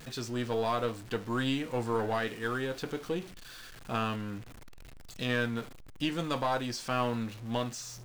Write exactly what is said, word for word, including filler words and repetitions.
Branches leave a lot of debris over a wide area typically. Um, and even the bodies found months